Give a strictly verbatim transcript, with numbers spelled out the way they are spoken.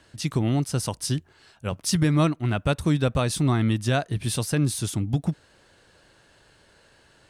au moment de sa sortie. Alors, petit bémol, on n'a pas trop eu d'apparition dans les médias, et puis sur scène, ils se sont beaucoup